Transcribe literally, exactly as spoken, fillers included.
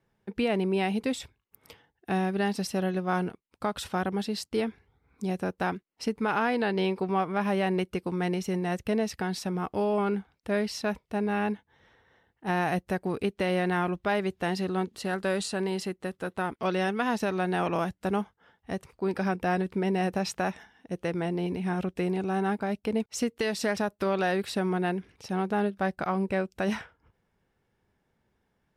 pieni miehitys. Yleensä siellä oli vain kaksi farmasistia. Ja tota, sitten mä aina niin kuin mä vähän jännitti, kun menin sinne, että kenes kanssa mä oon töissä tänään. Ää, että kun itse ei enää ollut päivittäin silloin siellä töissä, niin sitten tota, oli vähän sellainen olo, että no, että kuinkahan tämä nyt menee tästä eteenpäin niin ihan rutiinilla enää kaikki. Niin sitten jos siellä sattuu olemaan yksi semmoinen, sanotaan nyt vaikka ankeuttaja,